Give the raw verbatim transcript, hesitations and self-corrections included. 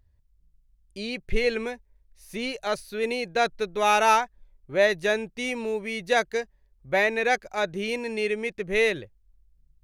ई film C. Ashwini Dutt द्वारा वैजयन्ती मूवीजक बैनरक अधीन निर्मित भेल।